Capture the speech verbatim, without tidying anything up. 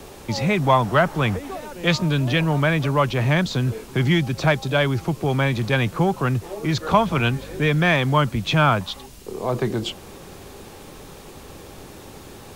his head while grappling. Essendon General Manager Roger Hampson, who viewed the tape today with Football Manager Danny Corcoran, is confident their man won't be charged. I think it's